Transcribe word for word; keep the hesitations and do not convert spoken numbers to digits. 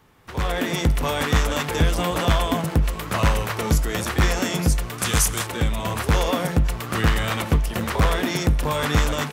Party, party like there's no dawn. All of those crazy feelings, just with them on floor. We're gonna fucking party, party like